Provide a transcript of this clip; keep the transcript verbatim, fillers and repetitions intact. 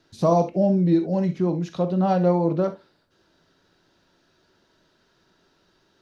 Saat on bir on iki olmuş. Kadın hala orada